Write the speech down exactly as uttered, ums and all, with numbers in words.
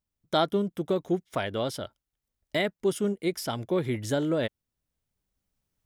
तातूंत तुका खूब फायदो आसा. ऍप पसून एक सामको हीट जाल्लो ऍप